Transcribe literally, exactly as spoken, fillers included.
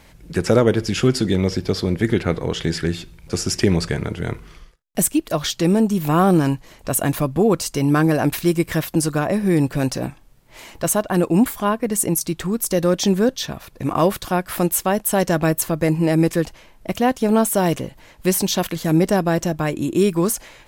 Der Zeitarbeit jetzt die Schuld zu geben, dass sich das so entwickelt hat ausschließlich, das System muss geändert werden. Es gibt auch Stimmen, die warnen, dass ein Verbot den Mangel an Pflegekräften sogar erhöhen könnte. Das hat eine Umfrage des Instituts der deutschen Wirtschaft im Auftrag von zwei Zeitarbeitsverbänden ermittelt, erklärt Jonas Seidel, wissenschaftlicher Mitarbeiter bei I E G U S,